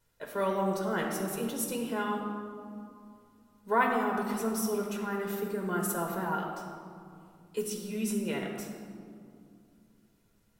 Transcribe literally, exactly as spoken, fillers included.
for a long time. So it's interesting how right now, because I'm sort of trying to figure myself out, it's using it